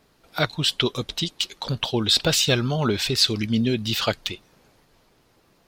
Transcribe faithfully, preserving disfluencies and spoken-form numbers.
Acousto-Optique contrôle spatialement le faisceau lumineux diffracté.